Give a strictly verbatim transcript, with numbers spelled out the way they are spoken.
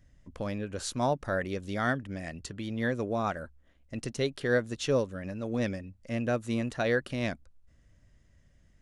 appointed a small party of the armed men to be near the water and to take care of the children and the women and of the entire camp.